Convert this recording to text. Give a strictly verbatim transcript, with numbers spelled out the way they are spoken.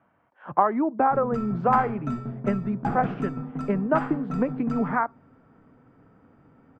Are you battling anxiety and depression and nothing's making you happy?